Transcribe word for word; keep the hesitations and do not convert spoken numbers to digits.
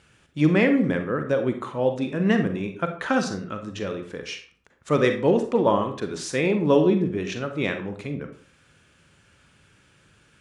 You may remember that we called the anemone a cousin of the jellyfish, for they both belong to the same lowly division of the animal kingdom.